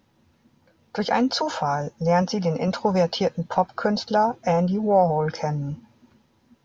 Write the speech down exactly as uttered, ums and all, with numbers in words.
Durch einen Zufall lernt sie den introvertierten Pop-Künstler Andy Warhol kennen.